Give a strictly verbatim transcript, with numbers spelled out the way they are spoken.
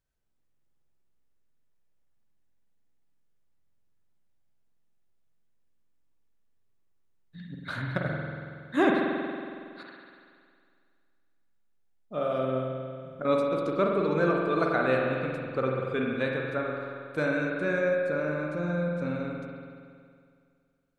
آه، انا افتكرت الاغنيه اللي كنت اقول لك عليها، ممكن تفكرك بالفيلم اللي هي كانت بتعمل تا تا تا تا تا.